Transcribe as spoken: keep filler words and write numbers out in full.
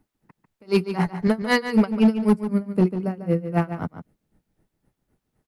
películas. No me imagino mucho una película de drama.